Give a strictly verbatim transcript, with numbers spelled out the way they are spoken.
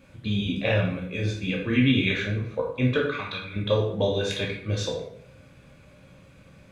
B M is the abbreviation for Intercontinental Ballistic Missile.